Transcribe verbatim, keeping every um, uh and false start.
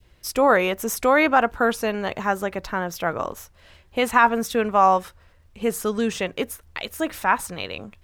story. It's a story about a person that has like a ton of struggles. His happens to involve his solution. It's it's like fascinating.